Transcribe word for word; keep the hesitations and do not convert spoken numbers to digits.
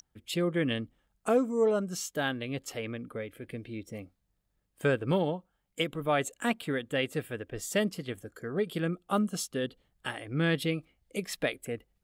of children and overall understanding attainment grade for computing. Furthermore, it provides accurate data for the percentage of the curriculum understood at emerging, expected,